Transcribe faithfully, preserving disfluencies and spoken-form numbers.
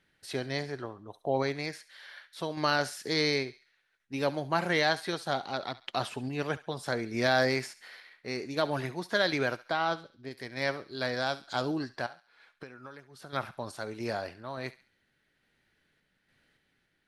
de los, los jóvenes son más, eh, digamos, más reacios a, a- a- a asumir responsabilidades. Eh, digamos, les gusta la libertad de tener la edad adulta, pero no les gustan las responsabilidades, ¿no? Es